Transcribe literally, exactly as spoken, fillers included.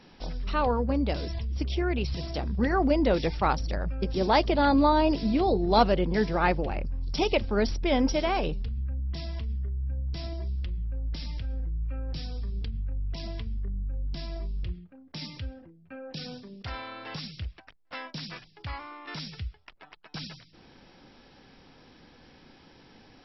power windows, security system, rear window defroster. If you like it online, you'll love it in your driveway. Take it for a spin today.